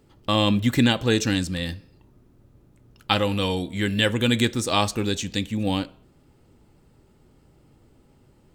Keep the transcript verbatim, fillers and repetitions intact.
Um, you cannot play a trans man. I don't know. You're never going to get this Oscar that you think you want.